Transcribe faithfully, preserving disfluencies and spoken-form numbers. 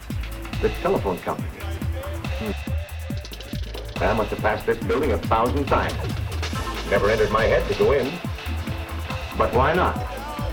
The telephone company. Hmm. I must have passed this building a thousand times. Never entered my head to go in. But why not?